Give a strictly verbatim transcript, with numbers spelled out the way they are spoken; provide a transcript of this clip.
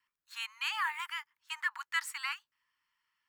என்னே அழகு இந்த புத்தர் சிலை!